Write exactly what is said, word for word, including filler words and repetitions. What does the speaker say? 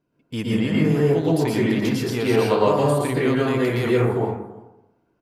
и длинные полуцилиндрические желоба, устремленные кверху.